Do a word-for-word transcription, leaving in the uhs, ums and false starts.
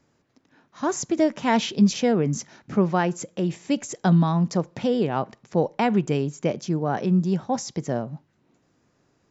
Hospital cash insurance provides a fixed amount of payout for every days that you are in the hospital